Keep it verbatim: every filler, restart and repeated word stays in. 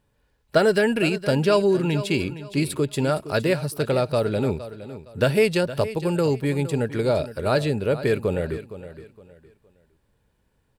తన తండ్రి తంజావూరునించి తీసుకొచ్చిన అదే హస్తకళాకారులను దహేజా తప్పకుండా ఉపయోగించినట్లుగా రాజేంద్ర పేర్కొన్నాడు.